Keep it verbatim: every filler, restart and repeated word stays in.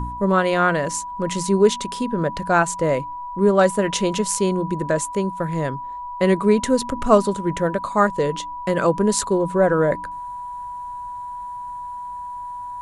Romanianus, much as he wished to keep him at Tagaste, realized that a change of scene would be the best thing for him, and agreed to his proposal to return to Carthage and open a school of rhetoric.